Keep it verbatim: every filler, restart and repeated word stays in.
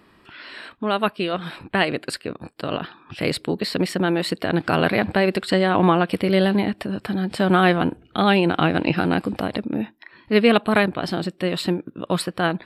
Mulla on vakio päivityskin tuolla Facebookissa, missä mä myös sitten aina gallerian päivityksen ja omallakin tililläni, että se on aivan, aina aivan ihanaa, kun taide myy. Eli vielä parempaa se on sitten, jos se ostetaan